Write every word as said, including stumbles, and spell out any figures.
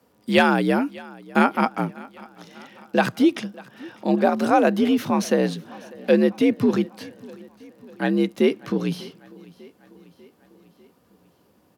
Ya, ya, a, a, a. L'article, on gardera la dérive française. Un été pourrit. Un été pourri.